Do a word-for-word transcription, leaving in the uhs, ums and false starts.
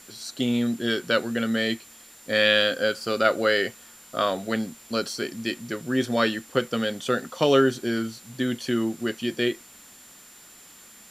scheme that we're going to make, and, and so that way um, when, let's say, the, the reason why you put them in certain colors is due to if you they